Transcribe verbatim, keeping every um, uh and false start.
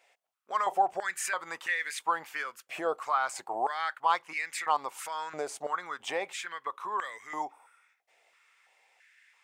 one oh four point seven The Cave is Springfield's pure classic rock. Mike the Intern on the phone this morning with Jake Shimabukuro, who